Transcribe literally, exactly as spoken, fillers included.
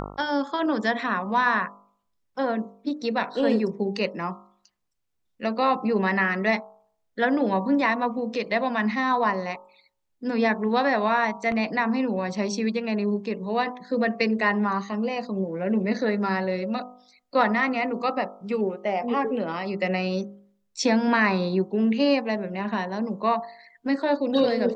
เออคือหนูจะถามว่าเออพี่กิฟต์อะเคยอยู่อืมภูเก็ตเนาะแล้วก็อยู่มานานด้วยแล้วหนูอะเพิ่งย้ายมาภูเก็ตได้ประมาณห้าวันแล้วหนูอยากรู้ว่าแบบว่าจะแนะนำให้หนูอะใช้ชีวิตยังไงในภูเก็ตเพราะว่าคือมันเป็นการมาครั้งแรกของหนูแล้วหนูไม่เคยมาเลยเมื่อก่อนหน้านี้หนูก็แบบอยู่แต่อืมภาคเหนืออยู่แต่ในเชียงใหม่อยู่กรุงเทพอะไรแบบเนี้ยค่ะแล้วหนูก็ไม่ค่อยคุ้นอืมอืมเคยกับ